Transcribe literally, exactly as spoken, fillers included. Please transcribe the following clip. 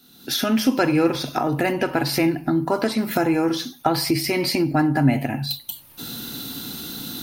Són superiors al trenta per cent en cotes inferiors als sis-cents cinquanta metres.